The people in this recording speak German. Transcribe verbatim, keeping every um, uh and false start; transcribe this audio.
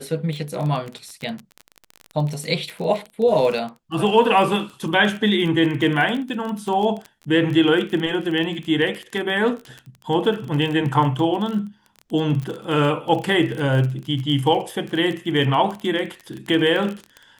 Das würde mich jetzt auch mal interessieren. Kommt das echt oft vor, oder? Also, oder also zum Beispiel in den Gemeinden und so werden die Leute mehr oder weniger direkt gewählt, oder? Und in den Kantonen. Und äh, okay, äh, die, die Volksvertreter, die werden auch direkt gewählt.